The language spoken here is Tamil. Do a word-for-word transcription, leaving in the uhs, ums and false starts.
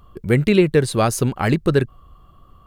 வெண்டிலேட்டர் சுவாசம் அளிப்பதற்கு